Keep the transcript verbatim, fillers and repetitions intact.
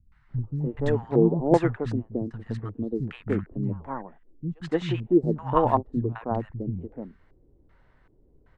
His hair told all the circumstances of his mother's escape from the tower, just as she had so often described them to him.